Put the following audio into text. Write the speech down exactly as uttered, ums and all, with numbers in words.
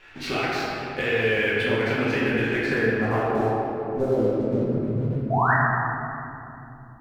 En slags. Øh, hvis man for eksempel ser den Netflix-serie, man har på.